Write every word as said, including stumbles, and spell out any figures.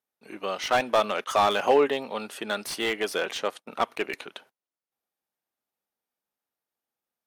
über scheinbar neutrale Holding- und Finanziergesellschaften abgewickelt.